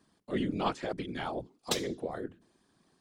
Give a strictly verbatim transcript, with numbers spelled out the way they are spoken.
"Are you not happy now?" I inquired.